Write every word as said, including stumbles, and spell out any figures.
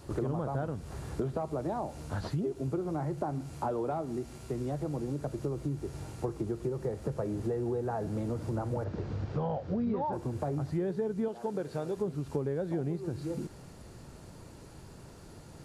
¿Por qué lo mataron? Eso estaba planeado. ¿Ah, sí? Un personaje tan adorable tenía que morir en el capítulo quince, porque yo quiero que a este país le duela al menos una muerte. No, uy, no. Es un país... Así debe ser Dios conversando con sus colegas guionistas.